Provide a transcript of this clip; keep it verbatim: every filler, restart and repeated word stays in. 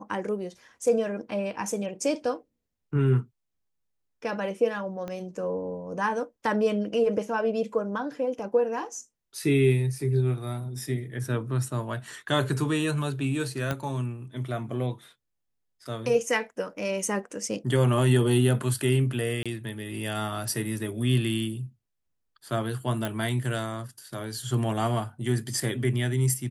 al Rubius, señor, eh, a señor Cheto, mm. que apareció en algún momento dado. También y empezó a vivir con Mangel, ¿te acuerdas? Sí, sí que es verdad. Sí, esa ha estado guay. Claro, es que tú veías más vídeos ya con, en plan, vlogs, ¿sabes? Exacto, exacto, sí. Yo no, yo veía pues gameplays, me veía series de Willy, ¿sabes? Jugando al Minecraft, ¿sabes? Eso molaba. Yo es- venía de un instituto